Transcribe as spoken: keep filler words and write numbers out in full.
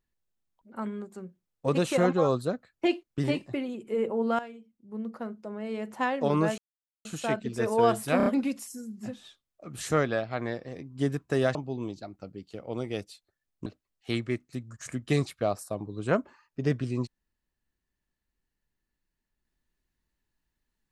Anladım. O da Peki şöyle ama olacak. tek Bil tek bir e, olay bunu kanıtlamaya yeter mi? Onu Belki şu şekilde sadece o söyleyeceğim. aslan güçsüzdür. Şöyle hani e, gidip de yaş bulmayacağım tabii ki. Onu geç. Heybetli, güçlü, genç bir aslan bulacağım. Bir de bilinci